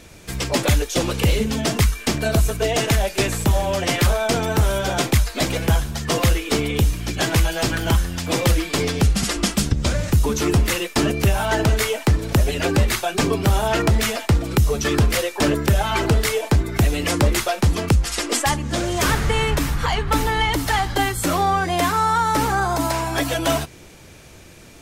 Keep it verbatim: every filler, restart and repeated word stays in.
गल चुमके तरसदे रह गए सोहणिया मैं कहना गोरीए ना ना ना ना ना गोरीए कुछ तेरे को प्यार मिलिया मेरा गरीबन बीमार मिलिया कुछ तेरे को प्यार मिलिया मेरा गरीबन सारी दुनिया ते हाय बंगले पे सोहणिया मैं कहना